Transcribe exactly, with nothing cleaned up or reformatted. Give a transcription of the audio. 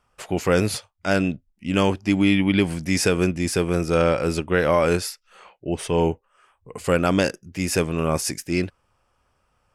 cool friends. And, you know, the, we, we live with D seven. D seven's a, is a great artist. Also, a friend. I met D seven when I was sixteen.